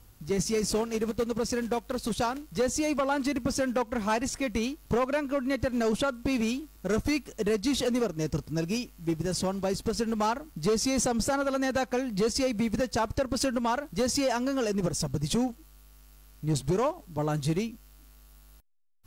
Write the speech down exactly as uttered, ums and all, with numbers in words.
J C I zone ഇരുപത്തൊന്ന് president doctor Sushant, J C I Valanchery president doctor Haris K T, programme coordinator Naushad P V, Rafeeq, Rajeesh എന്നിവർ നേതൃത്വം നൽകി. വിവിധ zone vice പ്രസിഡന്റുമാർ, J C I സംസ്ഥാനതല നേതാക്കൾ, ജെ സി ഐ വിവിധ ചാപ്റ്റർ പ്രസിഡന്റുമാർ, ജെ സി ഐ അംഗങ്ങൾ എന്നിവർ സംബന്ധിച്ചു. News bureau, Valanchery.